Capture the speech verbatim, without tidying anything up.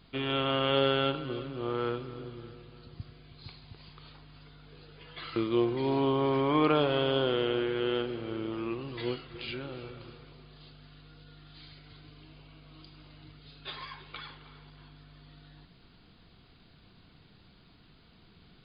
ظهور الهجة